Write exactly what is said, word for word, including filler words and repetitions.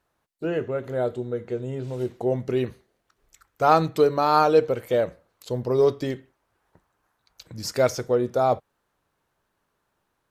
Sì, poi ha creato un meccanismo che compri tanto e male perché sono prodotti di scarsa qualità.